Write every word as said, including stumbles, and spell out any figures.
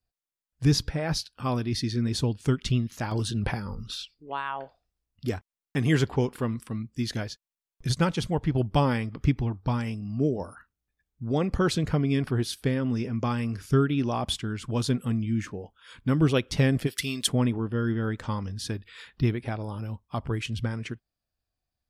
This past holiday season, they sold thirteen thousand pounds. Wow. Yeah. And here's a quote from, from these guys. It's not just more people buying, but people are buying more. One person coming in for his family and buying thirty lobsters wasn't unusual. Numbers like ten, fifteen, twenty were very, very common, said David Catalano, operations manager.